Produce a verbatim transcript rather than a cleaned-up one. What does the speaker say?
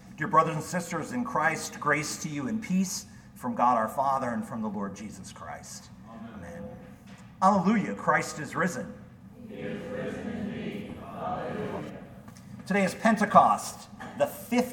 Dear brothers and sisters in Christ, grace to you and peace from God our Father and from the Lord Jesus Christ. Amen. Amen. Alleluia, Christ is risen. He is risen indeed. Alleluia. Today is Pentecost, the fifth